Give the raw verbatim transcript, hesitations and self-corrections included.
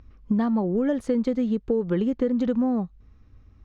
நாம ஊழல் செஞ்சது இப்போ வெளியே தெரிஞ்சிடுமோ?